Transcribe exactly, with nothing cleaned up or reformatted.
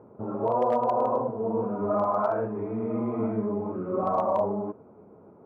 الله العلي العظيم.